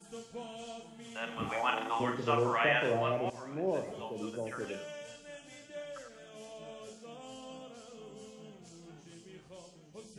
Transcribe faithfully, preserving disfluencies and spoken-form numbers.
Then when we went to the Lord's Supper, I added one more. more this is also the church.